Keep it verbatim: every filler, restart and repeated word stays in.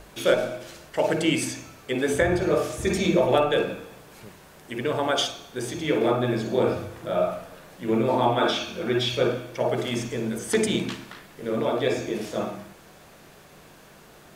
properties in the centre of City of London. If you know how much the City of London is worth, uh, you will know how much the Richford properties in the city, you know, not just in some